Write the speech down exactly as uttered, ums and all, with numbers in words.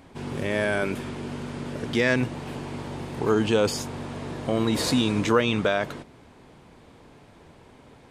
And again, we're just only seeing drain back.